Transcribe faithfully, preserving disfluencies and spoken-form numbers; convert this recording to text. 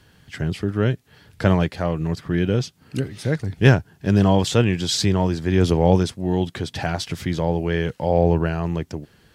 transferred, right? Kind of like how North Korea does. Yeah, exactly. Yeah, and then all of a sudden you're just seeing all these videos of all this world catastrophes all the way all around, like the